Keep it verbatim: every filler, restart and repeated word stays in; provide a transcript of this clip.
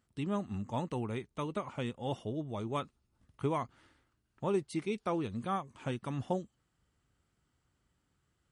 點樣唔講道理，鬥得係我好委屈。佢話我哋自己鬥人家係咁兇，